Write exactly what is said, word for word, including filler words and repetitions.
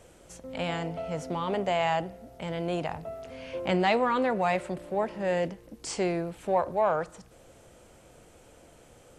and his mom and dad and Anita. And they were on their way from Fort Hood to Fort Worth.